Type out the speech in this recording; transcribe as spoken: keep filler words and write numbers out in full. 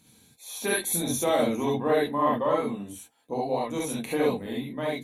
Sticks and stones will break my bones, but what doesn't kill me makes